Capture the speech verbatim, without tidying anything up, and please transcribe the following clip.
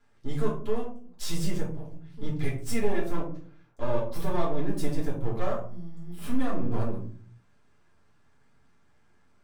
이것도 지지세포, 이 백질에서 어, 구성하고 있는 지지세포가 음. 수면 노화는